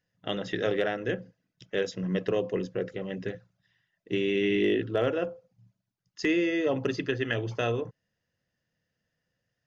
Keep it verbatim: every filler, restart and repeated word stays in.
a una ciudad grande, es una metrópolis prácticamente. Y la verdad, sí, a un principio sí me ha gustado,